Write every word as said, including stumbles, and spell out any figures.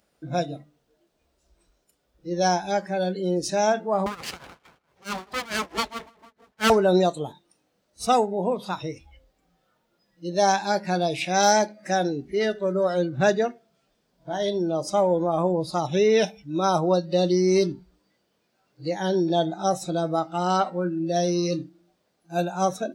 الفجر إذا أكل الإنسان وهو أو لم يطلع صومه صحيح. إذا أكل شاكا في طلوع الفجر فإن صومه صحيح. ما هو الدليل؟ لأن الأصل بقاء الليل، الأصل